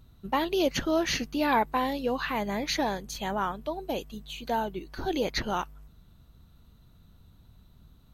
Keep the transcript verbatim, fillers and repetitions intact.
本班列车是第二班由海南省前往东北地区的旅客列车。